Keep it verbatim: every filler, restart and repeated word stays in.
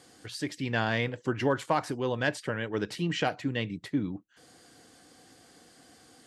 for sixty-nine. For George Fox at Willamette's tournament, where the team shot two ninety-two.